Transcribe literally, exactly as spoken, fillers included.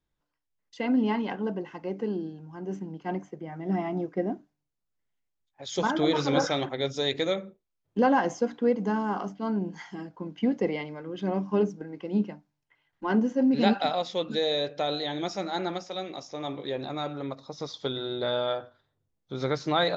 شامل يعني اغلب الحاجات المهندس الميكانيكس بيعملها يعني وكده. بعد السوفت ما ويرز مثلا خلصت. وحاجات زي كده. لا لا، السوفت وير ده اصلا كمبيوتر يعني ملوش علاقه خالص بالميكانيكا. مهندس الميكانيكا. لا اقصد آه، تعل- يعني مثلا انا مثلا اصلا انا يعني انا قبل ما اتخصص في ال- في الذكاء الصناعي